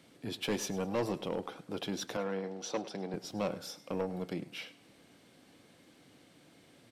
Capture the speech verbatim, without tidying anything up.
is chasing another dog that is carrying something in its mouth along the beach.